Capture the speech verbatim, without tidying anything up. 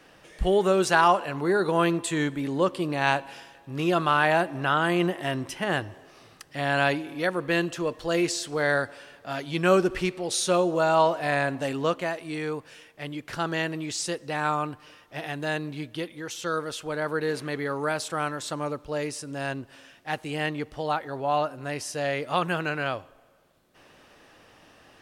pull those out, and we're going to be looking at Nehemiah nine and ten. And uh, you ever been to a place where uh, you know the people so well, and they look at you, and you come in and you sit down, and then you get your service, whatever it is, maybe a restaurant or some other place, and then at the end you pull out your wallet and they say, oh, no, no, no.